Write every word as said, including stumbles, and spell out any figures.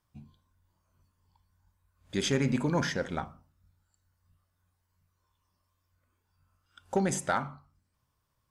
Piacere di conoscerla. Come sta?